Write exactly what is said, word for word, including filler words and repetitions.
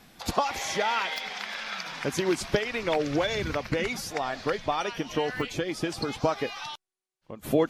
Tough shot as he was fading away to the baseline. Great body control for Chase, his first bucket. Unfortunately.